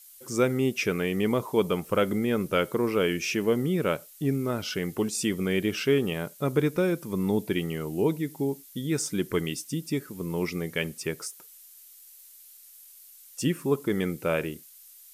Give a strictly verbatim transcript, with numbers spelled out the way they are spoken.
замеченные мимоходом фрагменты окружающего мира и наши импульсивные решения обретают внутреннюю логику, если поместить их в нужный контекст. Тифлокомментарий.